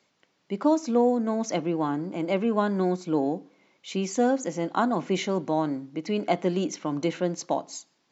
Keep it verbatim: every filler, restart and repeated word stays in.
because Low knows everyone and everyone knows Low, she serves as an unofficial bond between athletes from different sports